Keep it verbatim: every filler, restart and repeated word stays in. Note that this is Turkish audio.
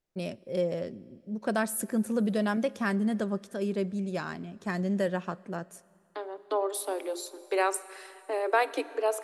Hani, eee, bu kadar sıkıntılı bir dönemde kendine de vakit ayırabil yani. Kendini de rahatlat. Evet, doğru söylüyorsun. Biraz, eee, belki biraz